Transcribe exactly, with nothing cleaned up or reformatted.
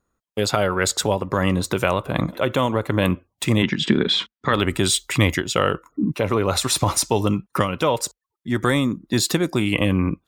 has higher risks while the brain is developing. I don't recommend teenagers do this, partly because teenagers are generally less responsible than grown adults. Your brain is typically in